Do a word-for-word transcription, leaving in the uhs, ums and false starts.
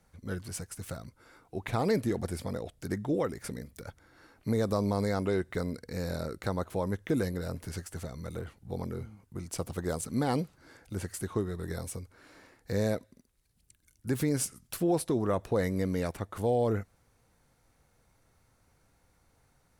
möjligtvis sextiofem, och kan inte jobba tills man är åttio. Det går liksom inte. Medan man i andra yrken eh, kan vara kvar mycket längre än till sextiofem, eller vad man nu vill sätta för gränsen. Men, eller sextiosju över gränsen. Eh, det finns två stora poänger med att ha kvar